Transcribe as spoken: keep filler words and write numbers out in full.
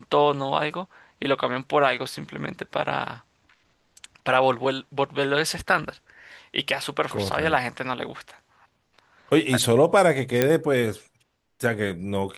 tono o algo y lo cambian por algo simplemente para, para volver, volverlo ese estándar. Y queda súper forzado y a la Correcto. gente no le gusta. Oye, y solo para que quede, pues, o sea, que no,